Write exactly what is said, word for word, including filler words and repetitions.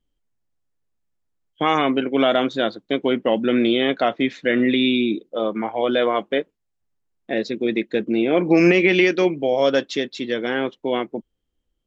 हाँ हाँ, बिल्कुल आराम से जा सकते हैं, कोई प्रॉब्लम नहीं है, काफी फ्रेंडली माहौल है वहाँ पे। ऐसे कोई दिक्कत नहीं है, और घूमने के लिए तो बहुत अच्छी अच्छी जगह है, उसको आपको